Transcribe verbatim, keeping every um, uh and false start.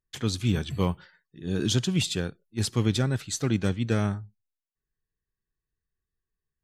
rozwijać, bo rzeczywiście jest powiedziane w historii Dawida